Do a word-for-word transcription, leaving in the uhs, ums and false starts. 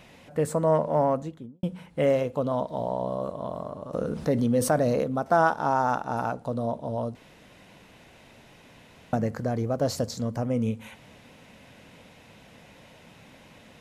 でその時期に、えー、この天に召され、またこのまで下り、私たちのために